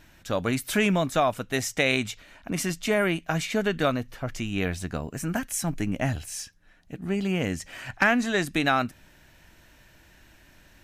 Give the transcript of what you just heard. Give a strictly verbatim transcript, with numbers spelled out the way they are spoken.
But he's three months off at this stage, and he says, Jerry, I should have done it thirty years ago. Isn't that something else? It really is. Angela's been on